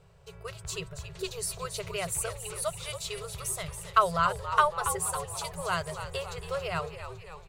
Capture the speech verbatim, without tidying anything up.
e Curitiba, que discute a criação e os objetivos do C E M. Ao lado, há uma seção intitulada Editorial.